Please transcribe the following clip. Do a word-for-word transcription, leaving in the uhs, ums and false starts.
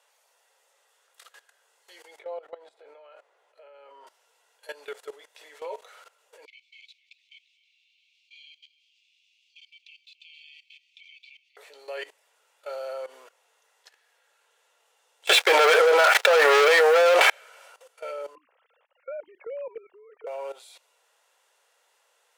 Evening card, Wednesday night, um, end of the weekly vlog. Working late. Um, just been a bit of a naff day really, all round. Um, hours.